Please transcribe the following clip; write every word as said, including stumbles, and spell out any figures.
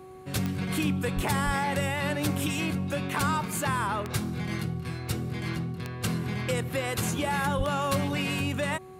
Keep the cat in and keep the cops out. If it's yellow, leave it.